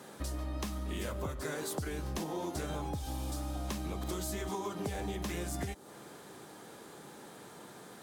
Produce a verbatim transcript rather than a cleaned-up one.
Я покаюсь пред Богом, но кто сегодня не без греха?